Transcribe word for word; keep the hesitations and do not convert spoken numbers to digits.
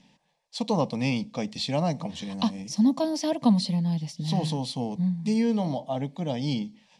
外だと年いっかいって知らないかもしれなあ、い。その可能性あるかもしれないですそうね。そうそう、うんっていうのもあるくらい